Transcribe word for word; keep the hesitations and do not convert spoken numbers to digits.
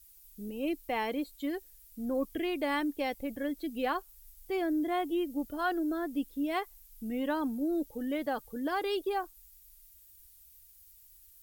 में पेरिस च Notre Dame cathedral च गेआ ते अंदरै गी गुफानुमा दिक्खियै मेरा मूंह् खु'ल्ले दा खु'ल्ला रेही गेआ।